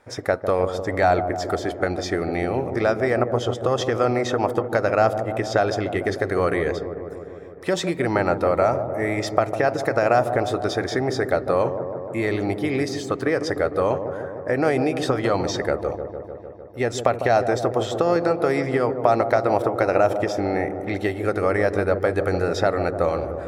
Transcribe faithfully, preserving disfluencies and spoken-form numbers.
τοις εκατό στην κάλπη της εικοστής πέμπτης Ιουνίου, δηλαδή ένα ποσοστό σχεδόν ίσο με αυτό που καταγράφηκε και στις άλλες ηλικιακές κατηγορίες. Πιο συγκεκριμένα τώρα, οι Σπαρτιάτες καταγράφηκαν στο τέσσερα κόμμα πέντε τοις εκατό, η Ελληνική Λύση στο τρία τοις εκατό, ενώ η Νίκη στο δύο κόμμα πέντε τοις εκατό. Για τους Σπαρτιάτες, το ποσοστό ήταν το ίδιο πάνω κάτω με αυτό που καταγράφηκε στην ηλικιακή κατηγορία τριάντα πέντε με πενήντα τέσσερα ετών.